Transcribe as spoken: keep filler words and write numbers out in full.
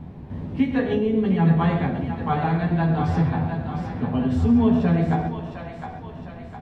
Kita ingin menyampaikan pandangan dan nasihat kepada semua syarikat